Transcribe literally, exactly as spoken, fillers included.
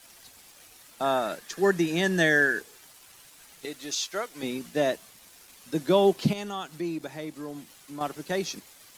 uh, toward the end there, it just struck me that the goal cannot be behavioral modification.